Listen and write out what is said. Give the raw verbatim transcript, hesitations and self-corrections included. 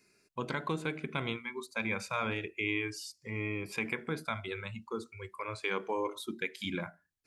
Otra cosa que también me gustaría saber es, eh, sé que pues también México es muy conocido por su tequila.